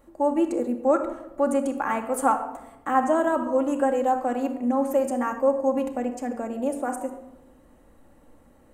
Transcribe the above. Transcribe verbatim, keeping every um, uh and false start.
Covid report positive आएको छ। आज र भोलि गरेर करिब नौ सय जनाको कोभिड परीक्षण गरिने स्वास्थ्य